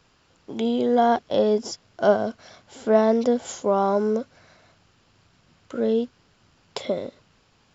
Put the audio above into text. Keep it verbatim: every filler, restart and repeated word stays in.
Lila is a friend from Britain.